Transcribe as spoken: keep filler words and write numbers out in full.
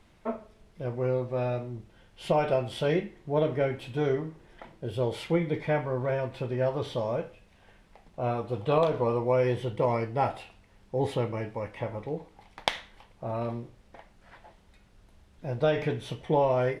And we'll um, sight unseen. What I'm going to do is I'll swing the camera around to the other side. Uh, the die, by the way, is a die nut, also made by Capital. Um, and they can supply